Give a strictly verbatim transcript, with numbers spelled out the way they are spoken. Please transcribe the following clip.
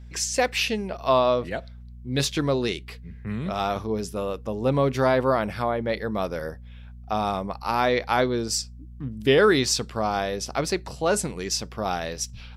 exception of yep. Mister Malik, mm-hmm. uh, who was the the limo driver on How I Met Your Mother. Um, I I was very surprised. I would say pleasantly surprised